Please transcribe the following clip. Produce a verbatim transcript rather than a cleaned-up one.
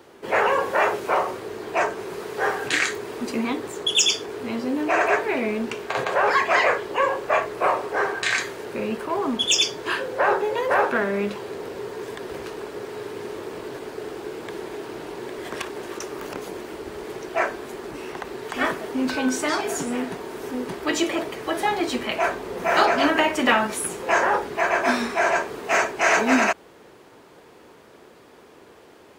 Two hands. There's another bird. Very cool. Another bird. You change sounds? What'd you pick? What sound did you pick? Oh, we went back to dogs.